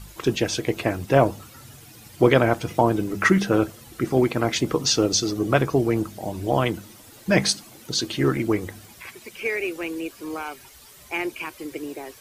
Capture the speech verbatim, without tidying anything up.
to Jessica Kandel. We're going to have to find and recruit her before we can actually put the services of the medical wing online. Next, the security wing. The security wing needs some love, and Captain Benitez.